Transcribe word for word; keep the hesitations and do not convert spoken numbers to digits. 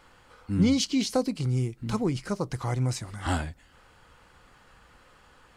認識したときに多分生き方って変わりますよね、はい、